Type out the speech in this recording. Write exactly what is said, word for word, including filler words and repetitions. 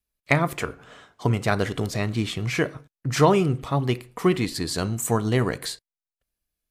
After 后面加的是动词 ing 形式 drawing public criticism for lyrics